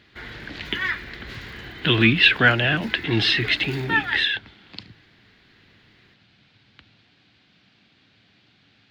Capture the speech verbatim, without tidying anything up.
The lease ran out in sixteen weeks.